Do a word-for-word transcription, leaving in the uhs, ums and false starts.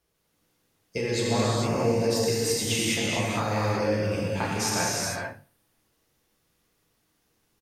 It is one of the oldest institutions of higher learning in Pakistan.